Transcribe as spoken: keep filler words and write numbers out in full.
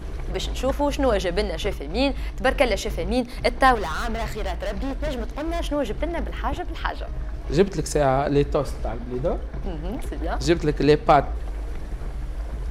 باش نشوفوا شنو جاب لنا شيف امين. تبارك الله شيف امين، الطاوله عامره خيرات ربي. تنجم تقول لنا شنو جبت لنا بالحاجه بالحاجه؟ جبت لك ساعه لي توست تاع البليده. اها سي بيان. جبت لك لي بات